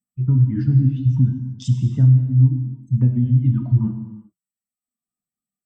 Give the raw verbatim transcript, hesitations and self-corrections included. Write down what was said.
époque du joséphisme, qui fit fermer l'eau d'abbayes et de couvents.